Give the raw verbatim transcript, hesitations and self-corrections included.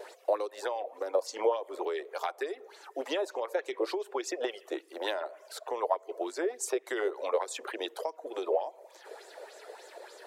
en leur disant ben, dans six mois vous aurez raté, ou bien est-ce qu'on va faire quelque chose pour essayer de l'éviter? Eh bien, ce qu'on leur a proposé, c'est qu'on leur a supprimé trois cours de droit